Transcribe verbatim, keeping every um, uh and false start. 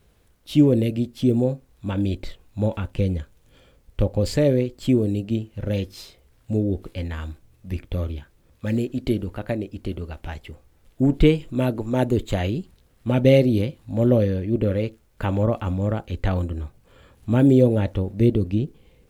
chiwo negi chiemo mamit moa Kenya, to Kosewe chiwo negi rech mowuok e nam Victoria mane itedo kaka ne itedo ga pacho. Ute mag madho chai maberie moloyo yudore kamoro amora e taondno, mamiyo ng'ato bedo gi